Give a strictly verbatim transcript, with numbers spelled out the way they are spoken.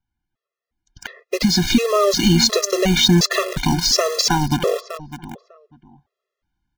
It is a few miles east of the nation's capital, San Salvador.